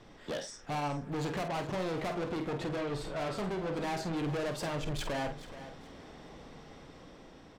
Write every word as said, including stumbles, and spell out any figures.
Yes. Um, there's a couple. I pointed a couple of people to those. Uh, some people have been asking you to build up sounds from scratch.